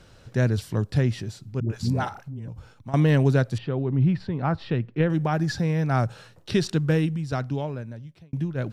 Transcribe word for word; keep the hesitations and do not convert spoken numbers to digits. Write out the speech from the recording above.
that is flirtatious, but it's not. You know, my man was at the show with me. He seen I shake everybody's hand. I kiss the babies. I do all that. Now you can't do that